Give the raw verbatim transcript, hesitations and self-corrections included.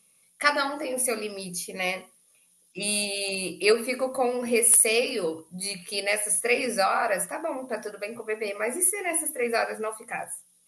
Cada um tem o seu limite, né? E eu fico com receio de que nessas três horas, tá bom, tá tudo bem com o bebê, mas e se nessas três horas não ficasse?